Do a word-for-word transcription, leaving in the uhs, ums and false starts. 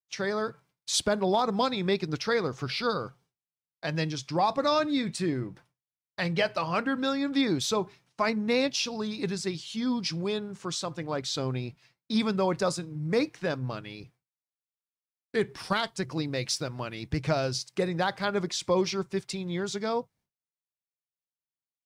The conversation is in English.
trailer, spend a lot of money making the trailer for sure, and then just drop it on YouTube and get the one hundred million views. So financially, it is a huge win for something like Sony, even though it doesn't make them money. It practically makes them money because getting that kind of exposure fifteen years ago,